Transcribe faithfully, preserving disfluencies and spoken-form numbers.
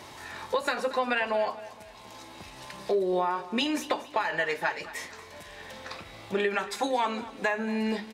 Och sen så kommer den att och min stoppar när det är färdigt. Volymna tvåan, den